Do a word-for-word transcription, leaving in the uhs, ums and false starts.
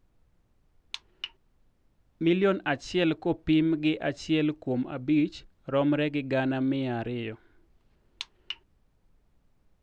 Milion achiel kopim gi achiel kuom abich romre gi gana mia ariyo.